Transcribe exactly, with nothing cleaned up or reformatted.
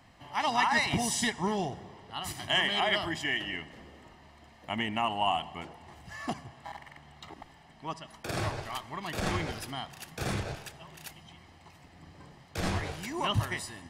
I don't like nice. this bullshit rule. I don't, I hey, I appreciate you. I mean, not a lot, but... What's up? Oh, God, what am I doing to this map? Are you a person?